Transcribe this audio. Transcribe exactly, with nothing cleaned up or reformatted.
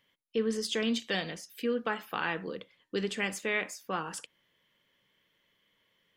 It was a strange furnace, fueled by firewood, with a transference flask.